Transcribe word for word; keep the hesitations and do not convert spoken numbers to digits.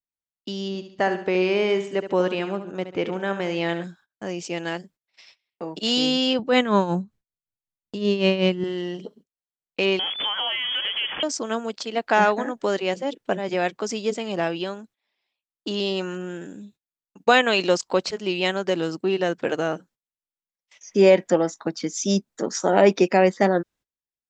y tal vez le podríamos meter una mediana adicional. Ok. Y bueno, y el, el pues, una mochila cada Ajá. uno podría ser para llevar cosillas en el avión. Y mm, bueno, y los coches livianos de los Huilas, ¿verdad? Cierto, los cochecitos. Ay, qué cabeza la